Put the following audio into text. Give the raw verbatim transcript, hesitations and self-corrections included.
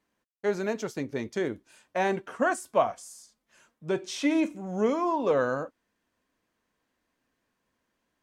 Here's an interesting thing too. And Crispus, the chief ruler